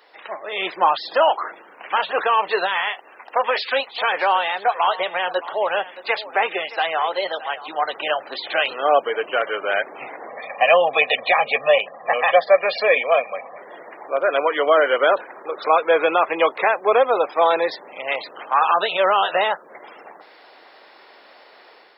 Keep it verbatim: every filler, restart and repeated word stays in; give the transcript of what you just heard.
Oh, here's my stock. Must look after that. Proper street trader I am, not like them round the corner. Just beggars they are. They're the ones you want to get off the street. I'll be the judge of that. And I'll be the judge of me. We'll just have to see, won't we? Well, I don't know what you're worried about. Looks like there's enough in your cap, whatever the fine is. Yes, I, I think you're right there.